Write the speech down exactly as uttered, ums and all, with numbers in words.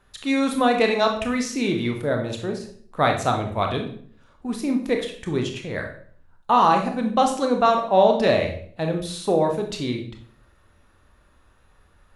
"Excuse my getting up to receive you, fair mistress," cried Simon Quantoon, who seemed fixed to his chair. "I have been bustling about all day, and am sore fatigued."